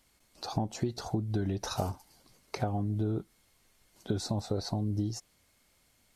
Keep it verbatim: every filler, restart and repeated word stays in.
trente-huit route de l'Étrat, quarante-deux, deux cent soixante-dix